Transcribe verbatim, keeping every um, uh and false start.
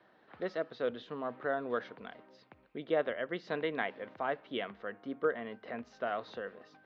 This episode is from our prayer and worship nights. We gather every Sunday night at five p.m. for a deeper and intense style service.